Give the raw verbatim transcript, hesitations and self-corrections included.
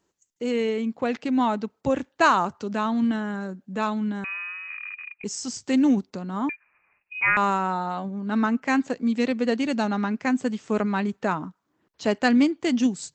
ehm, in qualche modo portato da un da un e sostenuto, no, da una mancanza mi verrebbe da dire da una mancanza di formalità. ceh è talmente giusto